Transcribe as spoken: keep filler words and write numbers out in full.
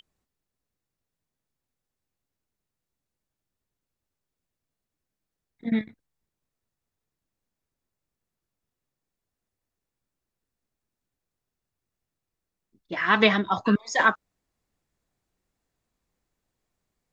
Mhm. Ja, wir haben auch Gemüse ab.